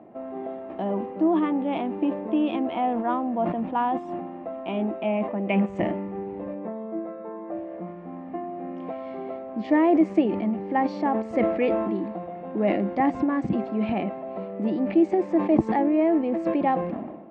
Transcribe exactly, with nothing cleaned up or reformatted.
a two hundred fifty milliliter round bottom flask, and air condenser. Dry the seed and flush out separately. Wear a dust mask if you have. The increased surface area will speed up